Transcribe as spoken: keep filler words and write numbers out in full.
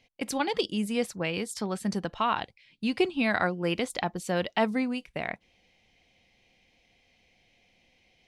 It's one of the easiest ways to listen to the pod. You can hear our latest episode every week there.